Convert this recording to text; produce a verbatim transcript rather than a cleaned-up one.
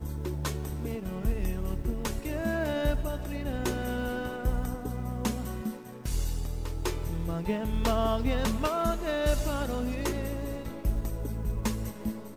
Mange, mange, mange parohi